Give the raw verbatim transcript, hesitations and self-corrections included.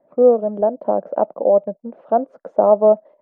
früheren Landtagsabgeordneten Franz Xaver